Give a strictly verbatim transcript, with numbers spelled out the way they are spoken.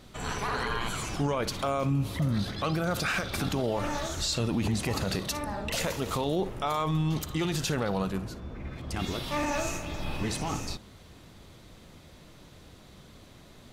Right, um, hmm. I'm going to have to hack the door so that we can get at it. Technical, um, you'll need to turn around while I do this. Template. Response.